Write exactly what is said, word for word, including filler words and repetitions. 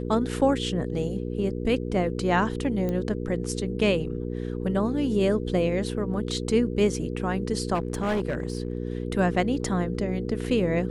Unfortunately, he had picked out the afternoon of the Princeton game, when all the Yale players were much too busy trying to stop Tigers to have any time to interfere